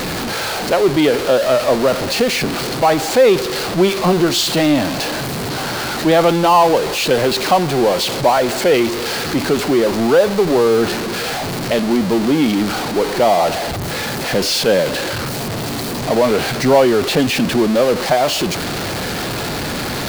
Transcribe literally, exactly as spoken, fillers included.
That would be a, a, a repetition. By faith, we understand. We have a knowledge that has come to us by faith because we have read the Word and we believe what God has said. I want to draw your attention to another passage.